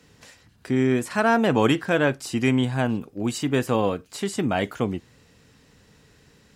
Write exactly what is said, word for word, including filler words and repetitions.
그 사람의 머리카락 지름이 한 오십에서 칠십 마이크로미터.